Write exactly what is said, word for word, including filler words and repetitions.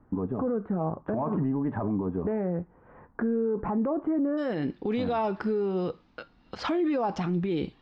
거죠? 그렇죠. 정확히 미국이 잡은 거죠? 네. 그 반도체는 우리가 네. 그 설비와 장비